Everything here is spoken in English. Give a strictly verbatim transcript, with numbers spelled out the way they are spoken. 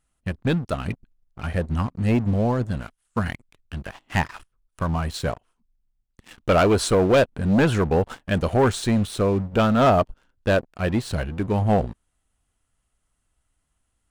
At midnight I had not made more than a franc and a half for myself. But I was so wet and miserable, and the horse seemed so done up, that I decided to go home.